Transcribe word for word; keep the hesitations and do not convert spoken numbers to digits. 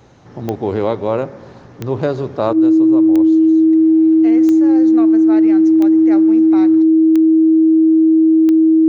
como ocorreu agora, no resultado dessas amostras. Essas novas variantes podem ter algum impacto